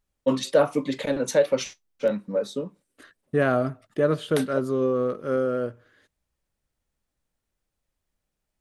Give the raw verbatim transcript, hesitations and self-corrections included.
und ich darf wirklich keine Zeit verschwenden, weißt du? Ja, ja, das stimmt. Also, äh,